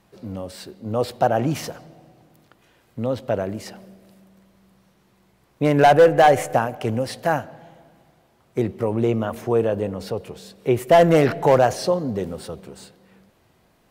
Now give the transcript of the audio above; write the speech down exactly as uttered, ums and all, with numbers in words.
nos, nos paraliza, nos paraliza. Bien, la verdad está que no está el problema fuera de nosotros, está en el corazón de nosotros.